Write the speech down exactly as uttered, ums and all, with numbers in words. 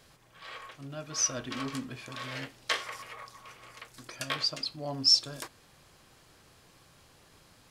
I never said it wouldn't be fiddly. Okay, so that's one stitch.